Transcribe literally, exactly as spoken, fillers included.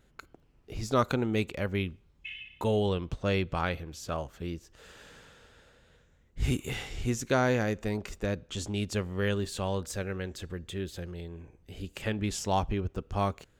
he's not going to make every goal and play by himself. He's he he's a guy, I think, that just needs a really solid centerman to produce. I mean, he can be sloppy with the puck.